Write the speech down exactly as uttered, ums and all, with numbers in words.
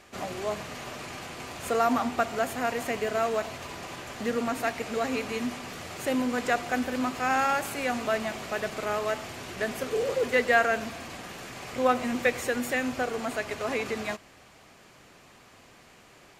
Allah. Selama empat belas hari saya dirawat di rumah sakit Wahidin. Saya mengucapkan terima kasih yang banyak kepada perawat dan seluruh jajaran ruang infection center rumah sakit Wahidin yang